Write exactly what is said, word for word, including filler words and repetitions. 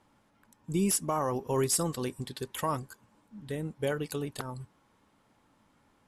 These burrow horizontally into the trunk, then vertically down.